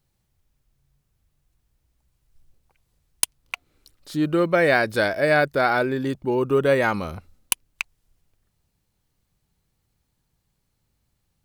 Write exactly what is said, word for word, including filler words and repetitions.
Tsi ɖo be yeadze eya ta alilikpowo ɖo ɖe yame.